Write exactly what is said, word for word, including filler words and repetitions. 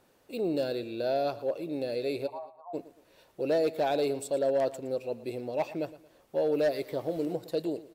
إنا لله وإنا إليه راجعون. أولئك عليهم صلوات من ربهم ورحمة وأولئك هم المهتدون.